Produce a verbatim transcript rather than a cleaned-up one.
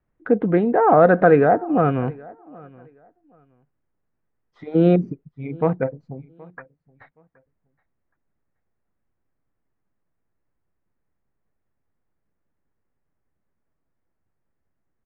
Canto bem da hora, tá ligado, mano? Sim, sim, sim, importante, sim.